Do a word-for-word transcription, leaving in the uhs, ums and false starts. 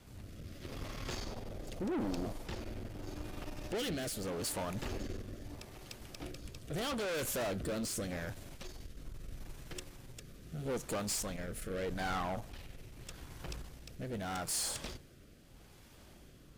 Ooh. Bloody Mess was always fun. I think I'll go with uh, Gunslinger. I'll go with Gunslinger for right now. Maybe not.